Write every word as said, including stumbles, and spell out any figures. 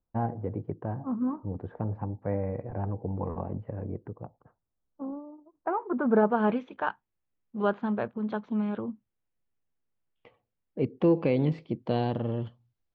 Nah, jadi kita Uh-huh. memutuskan sampai Ranukumbolo aja gitu, Kak. Oh, emang butuh berapa hari sih, Kak, buat sampai puncak Semeru? Itu kayaknya sekitar